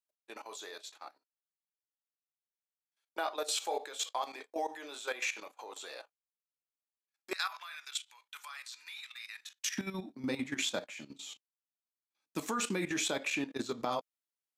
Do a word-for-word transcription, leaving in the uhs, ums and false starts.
in Hosea's time. Now let's focus on the organization of Hosea. The outline of this book divides neatly into two major sections. The first major section is about